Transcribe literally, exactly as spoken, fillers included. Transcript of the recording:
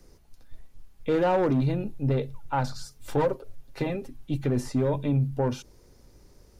Era aborigen de Ashford, Kent y creció en Portsmouth.